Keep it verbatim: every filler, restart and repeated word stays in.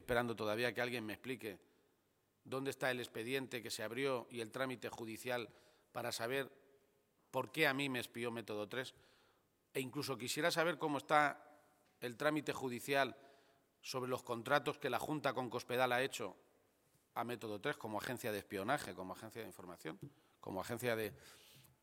esperando todavía que alguien me explique dónde está el expediente que se abrió y el trámite judicial para saber por qué a mí me espió Método tres. E incluso quisiera saber cómo está el trámite judicial sobre los contratos que la Junta con Cospedal ha hecho a Método tres como agencia de espionaje, como agencia de información, como agencia de,